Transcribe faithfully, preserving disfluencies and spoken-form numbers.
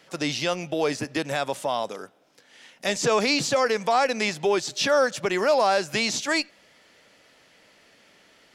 for these young boys that didn't have a father. And so he started inviting these boys to church, but he realized these street